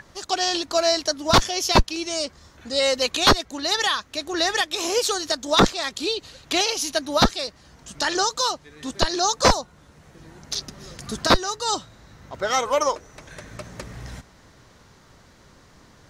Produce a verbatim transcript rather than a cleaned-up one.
Con el, con el tatuaje ese aquí de... ¿De, de qué? ¿De culebra? ¿Qué culebra? ¿Qué es eso de tatuaje aquí? ¿Qué es ese tatuaje? ¿Tú estás loco? ¿Tú estás loco? ¿Tú estás loco? A pegar, gordo.